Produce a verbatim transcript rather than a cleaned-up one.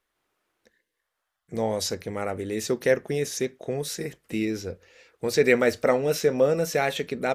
Nossa, que maravilha. Esse eu quero conhecer com certeza. Com certeza, mas para uma semana você acha que dá